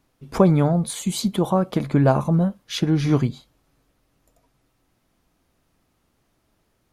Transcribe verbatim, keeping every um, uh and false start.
Poignante suscitera quelques larmes chez le jury.